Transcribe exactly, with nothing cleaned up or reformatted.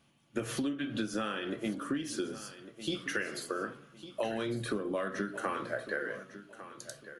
The fluted design increases heat transfer owing to a larger contact area.